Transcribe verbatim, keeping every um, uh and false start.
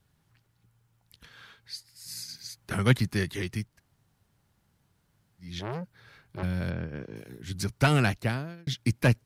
C'est un gars qui, était, qui a été intelligent, euh, je veux dire, dans la cage, était